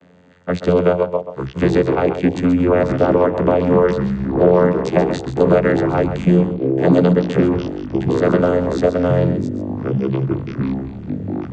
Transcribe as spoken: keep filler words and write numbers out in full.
are still available. Visit I Q two U S dot org to buy yours, or text the letters I Q and the number two to seven nine seven nine.